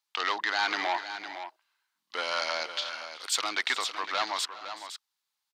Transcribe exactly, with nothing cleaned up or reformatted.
toliau gyvenimo, bet atsiranda kitos problemos.